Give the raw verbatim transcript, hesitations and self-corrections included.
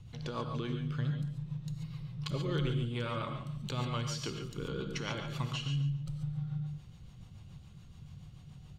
Dart blueprint. I've already uh, done most of the drag function.